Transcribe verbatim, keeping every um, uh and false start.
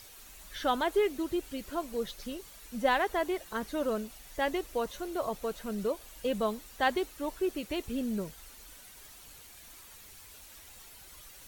সমাজের দুটি পৃথক গোষ্ঠী যারা তাদের আচরণ, তাদের পছন্দ অপছন্দ এবং তাদের প্রকৃতিতে ভিন্ন।